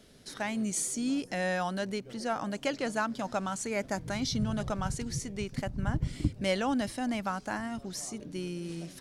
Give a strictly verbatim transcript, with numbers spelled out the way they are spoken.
Frêne ici, euh, on a des plusieurs, on a quelques arbres qui ont commencé à être atteints. Chez nous, on a commencé aussi des traitements, mais là, on a fait un inventaire aussi des